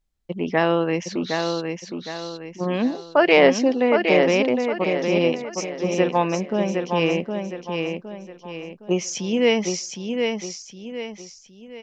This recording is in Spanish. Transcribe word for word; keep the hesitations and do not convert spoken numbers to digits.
el hígado de sus, de sus, mm, podría decirle deberes, porque desde el momento en que decides, decides, decides, decides